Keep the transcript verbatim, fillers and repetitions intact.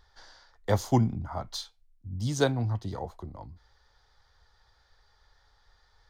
erfunden hat. Die Sendung hatte ich aufgenommen.